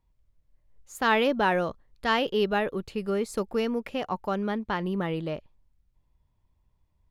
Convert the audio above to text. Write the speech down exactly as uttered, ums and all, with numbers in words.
চাৰে বাৰ তাই এইবাৰ উঠি গৈ চকুৱে মুখে অকনমান পানী মাৰিলে